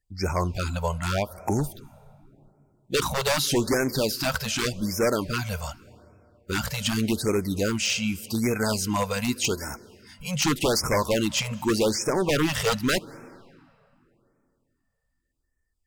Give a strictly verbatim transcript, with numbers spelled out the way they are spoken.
جهان پهلوان رفت گفت به خدا سوگند که از تخت شاه بیزارم پهلوان. وقتی جنگ تو رو دیدم شیفته رزماورید شدم. این شد که از خاقان چین گذشتم و برای خدمت